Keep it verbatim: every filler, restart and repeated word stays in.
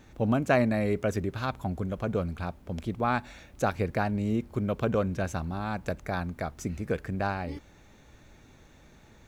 ผมมั่นใจในประสิทธิภาพของคุณนพดลครับผมคิดว่าจากเหตุการณ์นี้คุณนพดลจะสามารถจัดการกับสิ่งที่เกิดขึ้นได้